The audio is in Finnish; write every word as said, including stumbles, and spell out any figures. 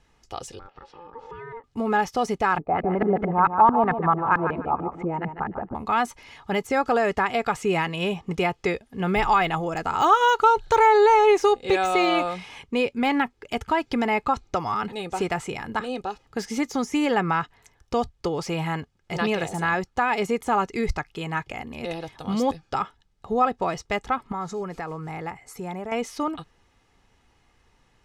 Mun mielestä tosi tärkeää, mitä me tehdään aina, kun mä oon äidin kahviksi sienestä kanssa, on, että se, joka löytää eka sieniä, niin tietty, no me aina huudetaan, aah, kattorellei, suppiksi, joo. Niin mennä, että kaikki menee katsomaan niinpä. Sitä sientä. Niinpä. Koska sit sun silmä tottuu siihen, että miltä se sen. Näyttää, ja sit sä alat yhtäkkiä näkee niitä. Ehdottomasti. Mutta huoli pois, Petra, mä oon suunnitellut meille sienireissun.